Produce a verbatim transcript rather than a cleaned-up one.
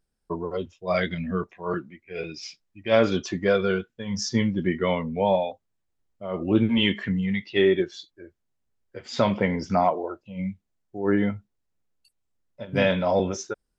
a red flag on her part, because you guys are together, things seem to be going well. Uh, wouldn't you communicate if, if if something's not working for you? And then all of a sudden